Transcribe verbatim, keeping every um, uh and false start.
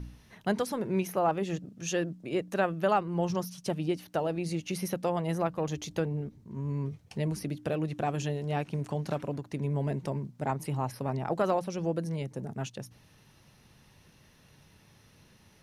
Len to som myslela, vieš, že je teda veľa možností ťa vidieť v televízii, či si sa toho nezlakol, že či to mm, nemusí byť pre ľudí práve že nejakým kontraproduktívnym momentom v rámci hlasovania. A ukázalo sa, že vôbec nie je teda, našťastie.